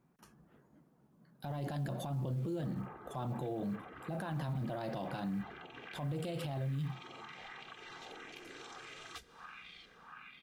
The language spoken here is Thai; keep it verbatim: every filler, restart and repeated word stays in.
อะไรกันกับความปนเปื้อนความโกงและการทำอันตรายต่อกันทอมได้แก้แค้นแล้วนี้